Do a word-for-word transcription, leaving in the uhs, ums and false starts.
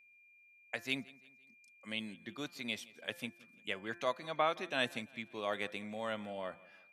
I think, I mean, the good thing is, I think, yeah, we're talking about it, and I think people are getting more and more